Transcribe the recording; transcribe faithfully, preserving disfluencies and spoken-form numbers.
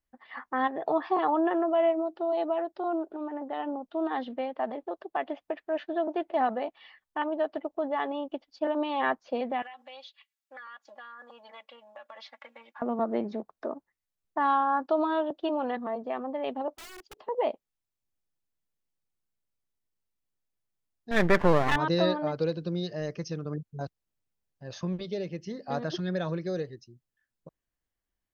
আর ও হ্যাঁ, অন্যান্য বারের মতো এবারও তো ন- মানে যারা নতুন আসবে তাদেরকেও তো পার্টিসিপেট করার সুযোগ দিতে হবে। আমি যতটুকু জানি কিছু ছেলে মেয়ে আছে যারা বেশ নাচ গান এই রিলেটেড ব্যাপারের সাথে বেশ ভালোভাবে যুক্ত। তা তোমার কি মনে হয় যে আমাদের এইভাবে করা উচিত হবে? হ্যাঁ দেখো, আমার আমাদের তো মনে আহ, দলে তো তুমি আহ, এঁকেছো না তুমি, আহ, সৌমিকে রেখেছি আর হুম। তার সঙ্গে আমি রাহুলকেও রেখেছি।